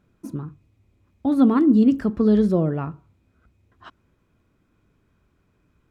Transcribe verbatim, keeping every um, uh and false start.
mı? O zaman yeni kapıları zorla.